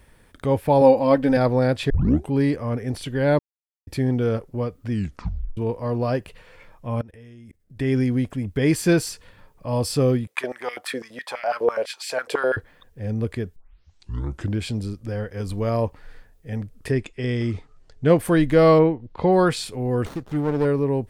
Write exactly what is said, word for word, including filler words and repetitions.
Go follow Ogden Avalanche here locally on Instagram. Stay tuned to what the are like on a daily, weekly basis. Also, you can go to the Utah Avalanche Center and look at conditions there as well, and take a know before you go course, or flip through one of their little